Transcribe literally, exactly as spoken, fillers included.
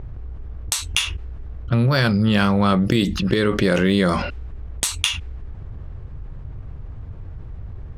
Angwen nyango abic bedo pyera aryo.